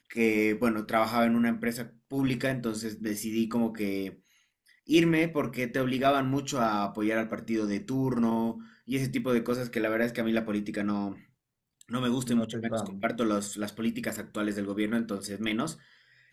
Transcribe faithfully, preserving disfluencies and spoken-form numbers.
que, bueno, trabajaba en una empresa pública, entonces decidí como que irme porque te obligaban mucho a apoyar al partido de turno y ese tipo de cosas que la verdad es que a mí la política no, no me gusta y No mucho te menos tramo. comparto los- las políticas actuales del gobierno, entonces menos.